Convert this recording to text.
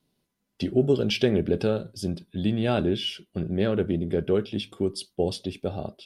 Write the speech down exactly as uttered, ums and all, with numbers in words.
Die oberen Stängelblätter sind linealisch und mehr oder weniger deutlich kurz borstig behaart.